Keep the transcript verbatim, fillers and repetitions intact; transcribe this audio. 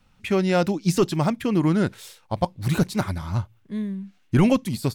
편이야도 있었지만 한편으로는 아, 막 우리 같진 않아. 음. 이런 것도 있었어.